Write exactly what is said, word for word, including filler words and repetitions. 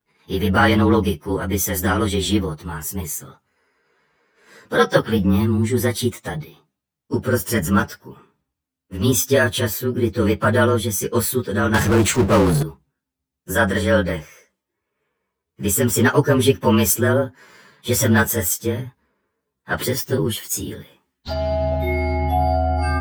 i vybájenou logiku, aby se zdálo, že život má smysl. Proto klidně můžu začít tady, uprostřed zmatku. V místě a času, kdy to vypadalo, že si osud dal na chviličku pauzu. Zadržel dech. Když jsem si na okamžik pomyslel, že jsem na cestě a přesto už v cíli.